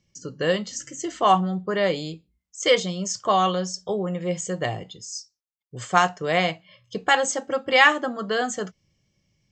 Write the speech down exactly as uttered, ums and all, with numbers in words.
estudantes que se formam por aí, seja em escolas ou universidades. O fato é que, para se apropriar da mudança